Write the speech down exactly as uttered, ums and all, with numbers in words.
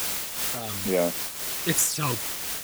Um, yeah. It's so